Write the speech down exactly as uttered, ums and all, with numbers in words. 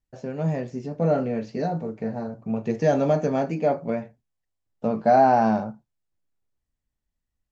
hacer unos ejercicios para la universidad, porque ajá, como estoy estudiando matemática, pues toca,